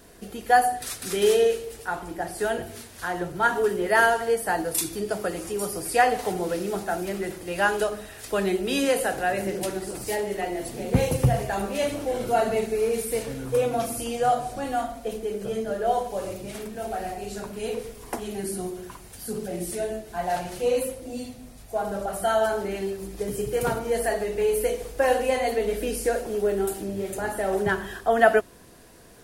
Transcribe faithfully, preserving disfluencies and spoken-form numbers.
De aplicación a los más vulnerables, a los distintos colectivos sociales, como venimos también desplegando con el MIDES a través del bono social de la energía eléctrica, que también junto al B P S hemos ido, bueno, extendiéndolo, por ejemplo, para aquellos que tienen su suspensión a la vejez y cuando pasaban del, del sistema MIDES al B P S perdían el beneficio y bueno, y en base a una, a una